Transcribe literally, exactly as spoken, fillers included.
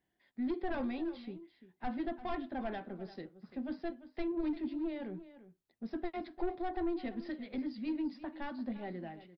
Literalmente, a vida pode trabalhar para você, porque você tem muito dinheiro. Você perde completamente, você, eles vivem destacados da realidade.